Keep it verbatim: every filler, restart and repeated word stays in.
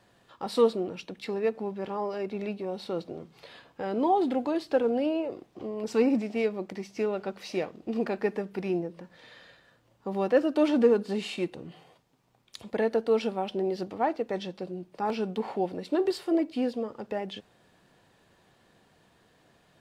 осознанно, чтобы человек выбирал религию осознанно. Но, с другой стороны, своих детей я покрестила, как все, как это принято. Вот, это тоже дает защиту. Про это тоже важно не забывать, опять же, это та же духовность, но без фанатизма, опять же.